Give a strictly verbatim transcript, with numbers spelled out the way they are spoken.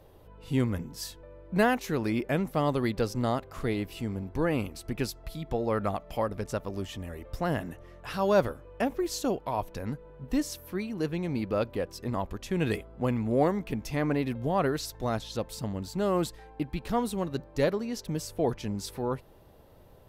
Humans. Naturally, N-Fatherly does not crave human brains because people are not part of its evolutionary plan. However, every so often, this free-living amoeba gets an opportunity. When warm, contaminated water splashes up someone's nose, it becomes one of the deadliest misfortunes for